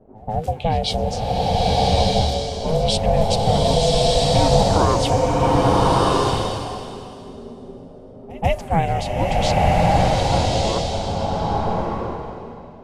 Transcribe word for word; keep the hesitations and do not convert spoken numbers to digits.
Applications. Voice transfer. Eighth graders interested.